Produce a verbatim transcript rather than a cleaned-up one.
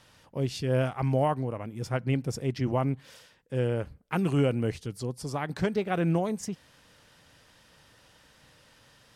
euch äh, am Morgen oder wann ihr es halt nehmt, das A G eins äh, anrühren möchtet sozusagen, könnt ihr gerade neunzig